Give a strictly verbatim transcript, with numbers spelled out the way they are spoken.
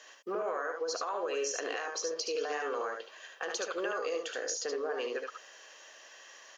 Moore was always an absentee landlord and took no interest in running the